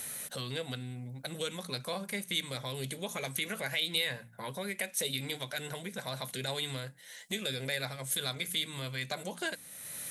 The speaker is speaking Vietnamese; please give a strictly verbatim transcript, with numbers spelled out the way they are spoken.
Thường á mình anh quên mất là có cái phim mà họ người Trung Quốc họ làm phim rất là hay nha, họ có cái cách xây dựng nhân vật anh không biết là họ học từ đâu, nhưng mà nhất là gần đây là họ làm cái phim mà về Tam Quốc á.